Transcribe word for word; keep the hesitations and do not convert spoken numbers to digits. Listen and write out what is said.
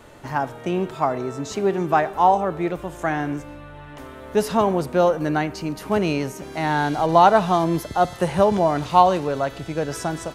have theme parties, and she would invite all her beautiful friends. This home was built in the nineteen twenties, and a lot of homes up the hill more in Hollywood, like if you go to Sunset